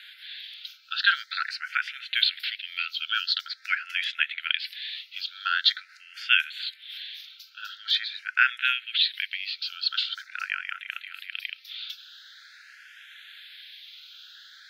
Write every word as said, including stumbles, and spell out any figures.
Let's go to a blacksmith. Let's, let's do some proper maths with Maelstrom. This boy hallucinating about his, his magical horses. Uh, what she's, and uh, what she's maybe using some of the special script. Yada, yada, yada, yada, yada, yada.